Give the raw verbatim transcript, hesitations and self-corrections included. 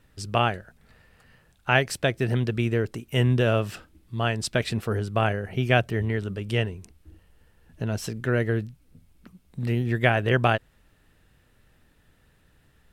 his buyer. I expected him to be there at the end of my inspection for his buyer. He got there near the beginning. And I said, Gregor, your guy there by